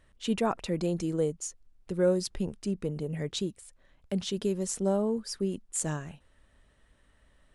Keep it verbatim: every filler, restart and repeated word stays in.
She dropped her dainty lids. The rose pink deepened in her cheeks, and she gave a slow, sweet sigh.